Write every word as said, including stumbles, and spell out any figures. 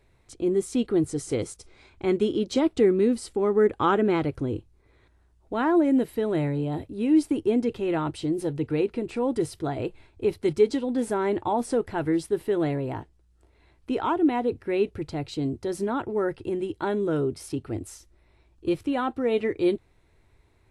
in the sequence assist, and the ejector moves forward automatically. While in the fill area, use the Indicate options of the grade control display if the digital design also covers the fill area. The automatic grade protection does not work in the unload sequence. If the operator in